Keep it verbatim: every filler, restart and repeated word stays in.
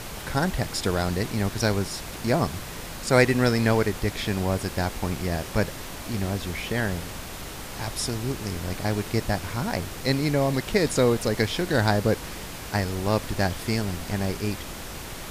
context around it, you know, because I was young. So I didn't really know what addiction was at that point yet. But, you know, as you're sharing, absolutely, like I would get that high. And, you know, I'm a kid, so it's like a sugar high, but I loved that feeling. And I ate